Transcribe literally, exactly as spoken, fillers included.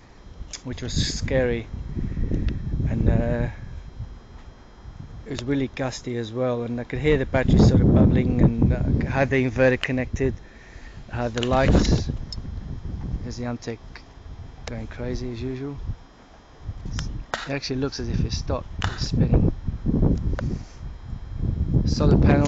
which was scary, and uh, it was really gusty as well, and I could hear the battery sort of bubbling, and uh, had the inverter connected, had the lights. There's the Amtech going crazy as usual. It actually looks as if it's stopped, it's spinning. Solar panel.